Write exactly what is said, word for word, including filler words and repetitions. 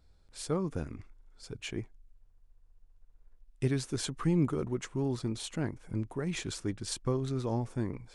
"So then," said she, "it is the supreme good which rules in strength and graciously disposes all things.